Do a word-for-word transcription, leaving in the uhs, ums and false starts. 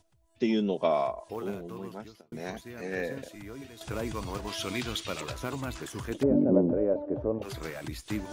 っていうのが思いましたね。えー、y hoy les traigo nuevos sonidos para las armas de su G T A San Andreas que son los realistic.